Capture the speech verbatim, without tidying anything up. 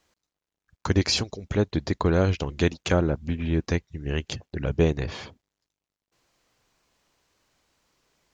Collection complète de décollage dans Gallica la bibliothèque numérique de la B N F.